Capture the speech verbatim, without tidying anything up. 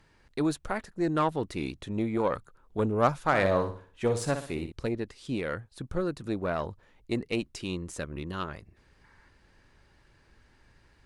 It was practically a novelty to New York when Raphael Josephi played it here superlatively well in eighteen seventy-nine.